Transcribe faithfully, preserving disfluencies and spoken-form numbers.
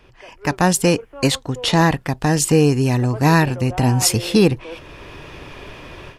capaz de escuchar, capaz de dialogar, de transigir.